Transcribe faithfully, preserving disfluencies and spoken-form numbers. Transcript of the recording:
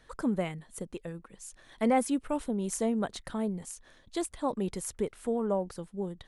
"Welcome then," said the ogress, "and as you proffer me so much kindness, just help me to split four logs of wood."